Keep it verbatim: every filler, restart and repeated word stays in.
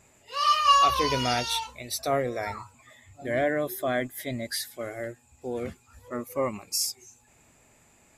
After the match, in storyline, Guerrero fired Phoenix for her poor performance.